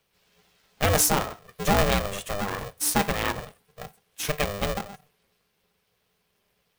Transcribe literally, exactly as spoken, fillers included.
Then the song, Joey managed to rhyme Second Avenue with Chicken Window.